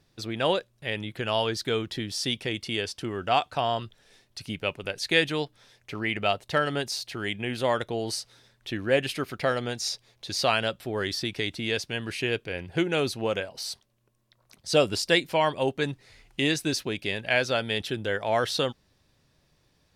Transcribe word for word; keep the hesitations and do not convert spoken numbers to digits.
as we know it, and you can always go to c k t s tour dot com to keep up with that schedule, to read about the tournaments, to read news articles, to register for tournaments, to sign up for a C K T S membership, and who knows what else. So the State Farm Open is this weekend. As I mentioned, there are some